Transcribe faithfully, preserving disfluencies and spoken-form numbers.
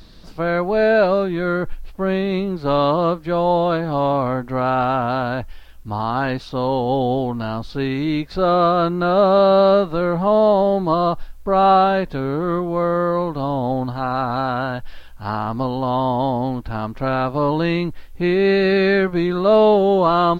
Farewell, your springs of joy are dry. My soul now seeks another home, a brighter world on high. I'm a long time traveling here below. I'm